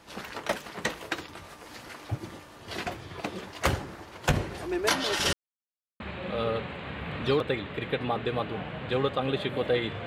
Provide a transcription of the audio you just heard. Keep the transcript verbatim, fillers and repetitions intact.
जेवढं येईल क्रिकेट माध्यमातून जेवढं चांगलं शिकवता येईल